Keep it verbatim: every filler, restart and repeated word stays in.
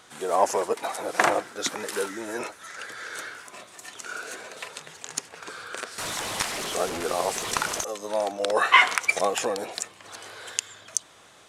get off of it. That's how I disconnect that again. So I can get off of the lawnmower while it's running.